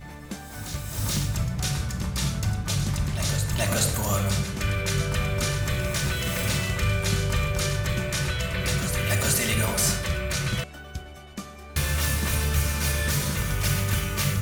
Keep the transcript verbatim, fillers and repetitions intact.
La Coste pour hommes. La Coste élégance.